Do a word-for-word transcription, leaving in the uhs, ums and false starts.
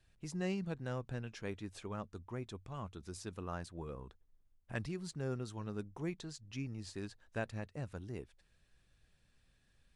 His name had now penetrated throughout the greater part of the civilized world, and he was known as one of the greatest geniuses that had ever lived.